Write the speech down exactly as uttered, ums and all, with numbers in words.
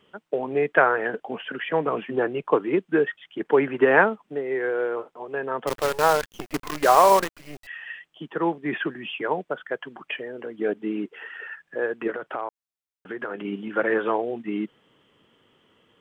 On est en construction dans une année COVID, ce qui n'est pas évident, mais euh, on a un entrepreneur qui est débrouillard et puis qui trouve des solutions parce qu'à tout bout de champ, là, il y a des, euh, des retards dans les livraisons, des